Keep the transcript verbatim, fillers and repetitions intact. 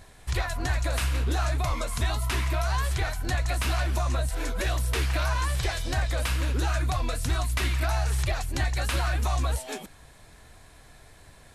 Skepnekkers, luiwammers, wildspiekers. Skepnekkers, luiwammers, wildspiekers. Skepnekkers, luiwammers, wildspiekers. Skepnekkers, luiwammers.